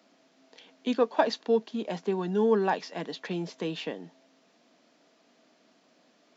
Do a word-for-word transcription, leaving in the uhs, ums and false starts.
It got quite spooky as there were no lights at the train station